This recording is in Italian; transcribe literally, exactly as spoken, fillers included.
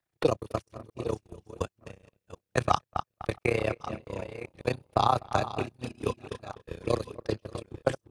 tu la puoi far sentire ovunque, e va, perché appunto è ben fatta, e quel video eh, loro si intendono più per